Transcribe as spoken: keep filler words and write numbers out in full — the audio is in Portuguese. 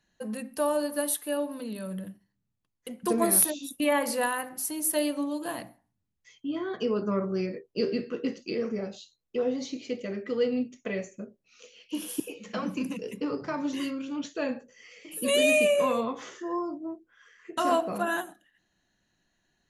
De todas, acho que é o melhor. Tu Também consegues acho. viajar sem sair do lugar. Yeah, eu adoro ler. Eu, eu, eu- eu, aliás, eu às vezes fico chateada porque eu leio muito depressa. Então, tipo, eu acabo os livros num instante. E depois eu fico, oh, fogo, já está. Opa!